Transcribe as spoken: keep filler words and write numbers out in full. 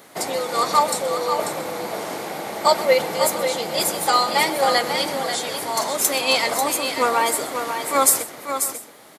You know how to, how to operate this machine. This is our manual laminating machine for O C A and O C A supervisor. First, first.